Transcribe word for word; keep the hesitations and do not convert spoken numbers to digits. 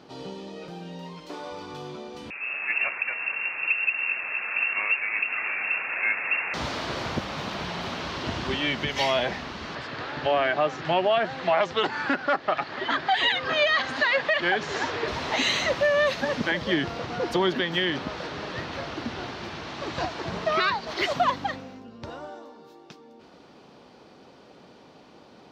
Will you be my my husband, my wife, my husband? Yes, I will. Yes. Thank you. It's always been you. Cut.